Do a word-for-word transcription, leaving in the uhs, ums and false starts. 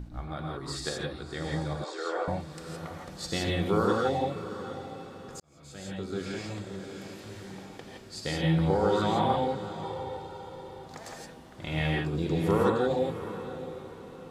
I'm not very steady, but there we go. Zero. Standing vertical. It's on the same position. Standing horizontal. And needle vertical.